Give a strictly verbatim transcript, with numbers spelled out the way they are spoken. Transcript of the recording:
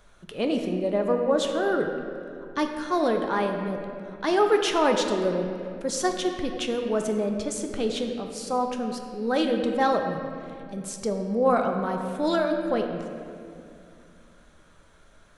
like anything that ever was heard. I colored, I admit. I overcharged a little, for such a picture was in anticipation of Saltram's later development, and still more of my fuller acquaintance